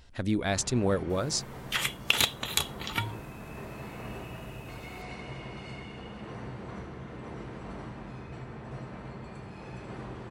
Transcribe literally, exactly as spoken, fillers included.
Have you asked him where it was?